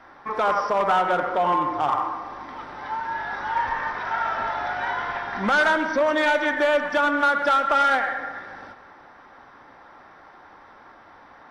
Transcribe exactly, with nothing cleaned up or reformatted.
का सौदागर कौन था? मैडम सोनिया जी देश जानना चाहता है